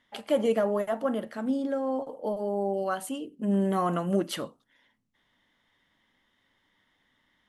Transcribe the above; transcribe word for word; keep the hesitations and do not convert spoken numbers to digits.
que, que yo diga voy a poner Camilo o así, no, no mucho.